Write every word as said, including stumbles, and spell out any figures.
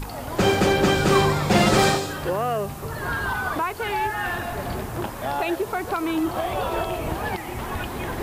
Whoa. Bye, Terry. Thank you for coming.